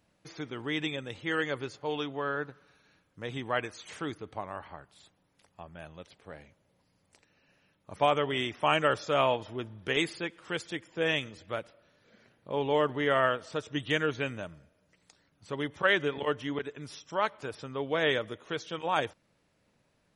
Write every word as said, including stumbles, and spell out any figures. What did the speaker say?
through the reading and the hearing of his holy word. May he write its truth upon our hearts. Amen. Let's pray. Father, we find ourselves with basic Christic things, but, oh Lord, we are such beginners in them. So we pray that, Lord, you would instruct us in the way of the Christian life.